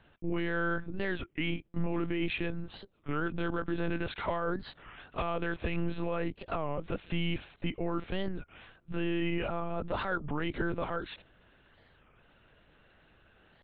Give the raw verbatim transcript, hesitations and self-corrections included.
where there's eight motivations. They're, they're represented as cards. Uh, there are things like uh, the thief, the orphan, the uh, the heartbreaker, the heart.